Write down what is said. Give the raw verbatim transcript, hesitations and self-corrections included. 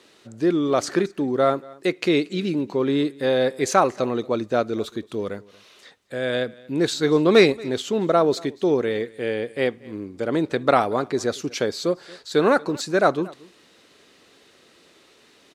della scrittura è che i vincoli eh, esaltano le qualità dello scrittore. Eh, secondo me nessun bravo scrittore eh, è mh, veramente bravo, anche se ha successo, se non ha considerato